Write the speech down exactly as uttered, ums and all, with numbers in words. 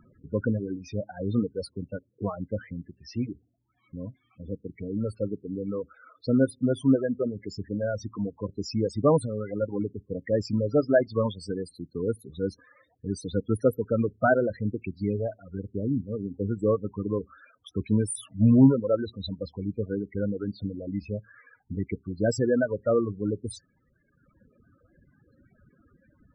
Enfoca en la violencia, a eso me te das cuenta cuánta gente te sigue, ¿no? O sea, porque ahí no estás dependiendo, o sea, no es, no es un evento en el que se genera así como cortesías, y vamos a regalar boletos por acá, y si nos das likes vamos a hacer esto y todo esto, o sea, es, es, o sea, tú estás tocando para la gente que llega a verte ahí, ¿no? Y entonces yo recuerdo pues, toquines muy memorables con San Pascualito Rey, que eran eventos en el Alicia, de que pues ya se habían agotado los boletos